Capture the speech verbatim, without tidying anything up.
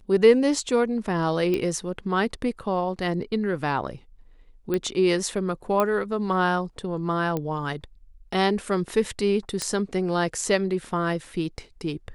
Within this Jordan Valley is what might be called an inner valley, which is from a quarter of a mile to a mile wide, and from fifty to something like seventy-five feet deep.